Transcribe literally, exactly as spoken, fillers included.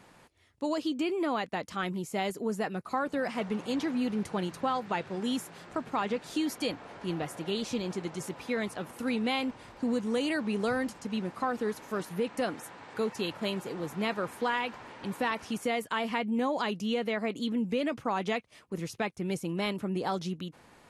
But what he didn't know at that time, he says, was that MacArthur had been interviewed in twenty twelve by police for Project Houston, the investigation into the disappearance of three men who would later be learned to be MacArthur's first victims. Gauthier claims it was never flagged. In fact, he says, I had no idea there had even been a project with respect to missing men from the L G B T